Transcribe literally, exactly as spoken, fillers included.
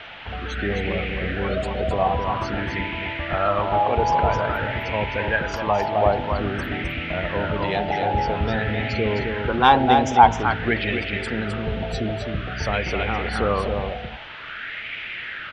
Still working words on the glass, absolutely. Uh, we've got a skylight at the top and let's slide right through uh, over the entrance and then so the landings act as bridges between the two sides of the house. So